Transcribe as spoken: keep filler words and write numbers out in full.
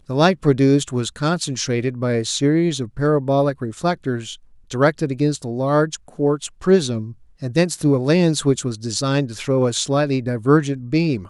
The light produced was concentrated by a series of parabolic reflectors directed against a large quartz prism and thence through a lens which was designed to throw a slightly divergent beam.